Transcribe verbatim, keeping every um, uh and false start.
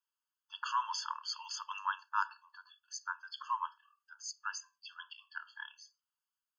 The chromosomes also unwind back into the expanded chromatin that is present during interphase.